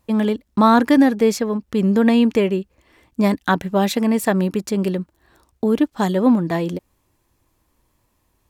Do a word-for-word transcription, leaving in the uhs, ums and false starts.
ങ്ങളിൽ മാർഗനിർദേശവും പിന്തുണയും തേടി ഞാൻ അഭിഭാഷകനെ സമീപിച്ചെങ്കിലും ഒരു ഫലവും ഉണ്ടായില്ല.